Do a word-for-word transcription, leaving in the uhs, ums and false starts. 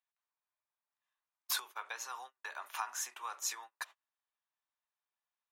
Zur Verbesserung der Empfangssituation